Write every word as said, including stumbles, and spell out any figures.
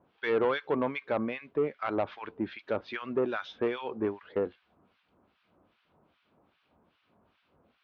Cooperó económicamente a la fortificación del Aseo de Urgel.